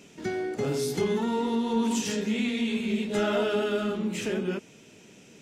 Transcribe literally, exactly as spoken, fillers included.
از دور چه دیدم که